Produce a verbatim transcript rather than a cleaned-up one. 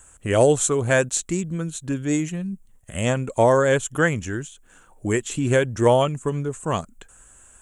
He also had Steedman's division and R S Granger's, which he had drawn from the front.